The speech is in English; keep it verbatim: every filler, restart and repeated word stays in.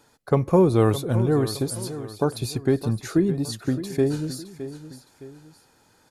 Composers and lyricists participate in three discrete phases.